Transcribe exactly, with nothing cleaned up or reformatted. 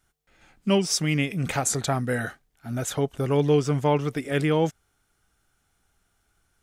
Noel Sweeney in Castletownbere, and let's hope that all those involved with the Elio